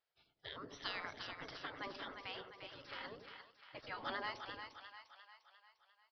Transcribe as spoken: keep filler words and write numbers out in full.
Um, so, a different thing can be, you can, if you're one of those people.